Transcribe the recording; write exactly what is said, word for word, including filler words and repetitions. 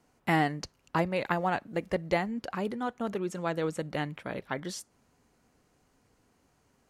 And I made, I want to, like the dent, I did not know the reason why there was a dent, right? I just